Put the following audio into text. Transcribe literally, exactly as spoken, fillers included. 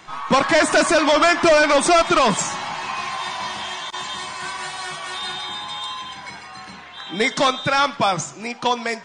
Porque este es el momento de nosotros. Ni con trampas, ni con mentiras.